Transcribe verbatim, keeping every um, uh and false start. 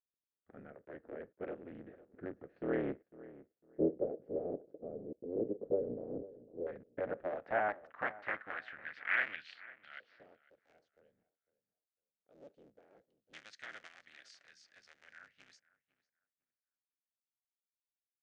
uh, not a breakaway, but a lead group of three. Shoot that flat. Uh, you can move the Claremont. Right. Beneful attack. Quick takeaways from his. I was not shocked with Askren. Uh, looking back, he was kind of obvious as, as a winner. He was